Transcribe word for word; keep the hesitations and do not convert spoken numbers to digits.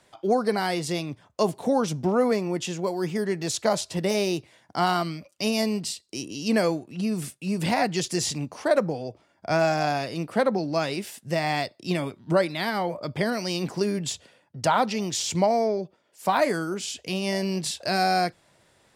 organizing, of course, brewing, which is what we're here to discuss today. Um, and, you know, you've you've had just this incredible, uh, incredible life that, you know, right now apparently includes dodging small fires and uh,